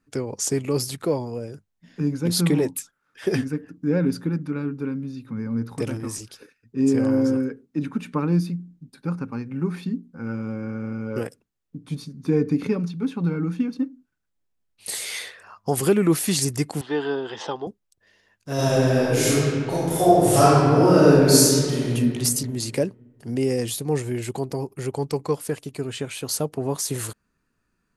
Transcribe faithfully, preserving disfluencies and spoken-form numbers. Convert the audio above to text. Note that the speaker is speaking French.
Exactement. C'est l'os du corps, en vrai. Le Exactement. squelette Exact. Ouais, le squelette de la, de la musique, on est, on est trop de la d'accord. musique. Et, C'est vraiment ça. euh, et du coup, tu parlais aussi, tout à l'heure, tu as parlé de Lofi. Euh, Ouais. tu t'es- t'écris un petit peu sur de la Lofi aussi? En vrai, le Lofi, je l'ai découvert euh, récemment. Euh, je comprends vaguement euh, le style du, le style musical, mais euh, justement, je vais, je compte, en- je compte encore faire quelques recherches sur ça pour voir si